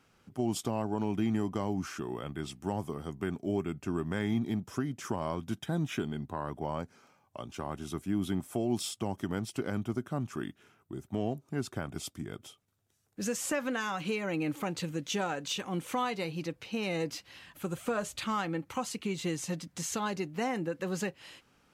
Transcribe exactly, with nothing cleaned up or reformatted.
Liverpool star Ronaldinho Gaúcho and his brother have been ordered to remain in pre-trial detention in Paraguay on charges of using false documents to enter the country. With more, here's Candice Piet. It was a seven-hour hearing in front of the judge. On Friday, he'd appeared for the first time, and prosecutors had decided then that there was a